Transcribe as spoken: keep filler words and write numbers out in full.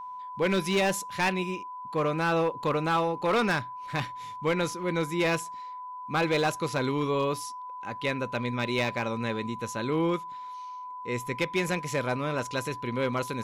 Buenos días, Hani Coronado, Coronado, Corona. buenos, buenos días, Mal Velasco, saludos. Aquí anda también María Cardona de Bendita Salud. Este, ¿qué piensan que se reanudan las clases primero de marzo en